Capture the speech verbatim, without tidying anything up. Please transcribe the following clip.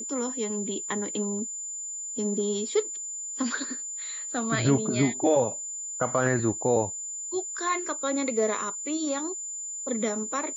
itu loh yang di anuin yang di shoot sama sama Zuk, ininya. Zuko, kapalnya Zuko. Bukan kapalnya negara api yang terdampar